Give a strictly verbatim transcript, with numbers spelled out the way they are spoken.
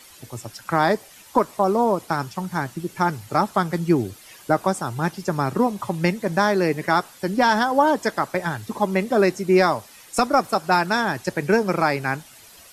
กด ซับสไครบ์ กด ฟอลโล่ ตามช่องทางที่ทุกท่านรับฟังกันอยู่แล้วก็สามารถที่จะมาร่วมคอมเมนต์กันได้เลยนะครับสัญญาฮะว่าจะกลับไปอ่านทุกคอมเมนต์กันเลยทีเดียวสำหรับสัปดาห์หน้าจะเป็นเรื่องอะไรนั้น